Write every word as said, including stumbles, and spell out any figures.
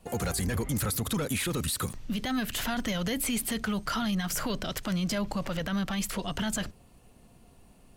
Operacyjnego Infrastruktura i Środowisko. Witamy w czwartej audycji z cyklu Kolej na Wschód. Od poniedziałku opowiadamy Państwu o pracach